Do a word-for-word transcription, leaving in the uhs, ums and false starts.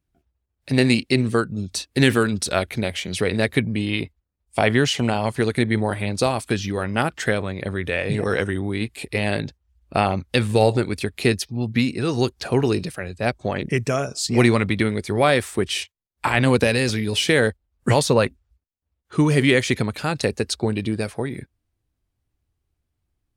and then the inadvertent, inadvertent uh, connections, right? And that could be five years from now, if you're looking to be more hands-off because you are not traveling every day yeah. or every week, and um, involvement with your kids will be, it'll look totally different at that point. It does. Yeah. What do you want to be doing with your wife? Which I know what that is, or you'll share, but also like, who have you actually come in contact that's going to do that for you?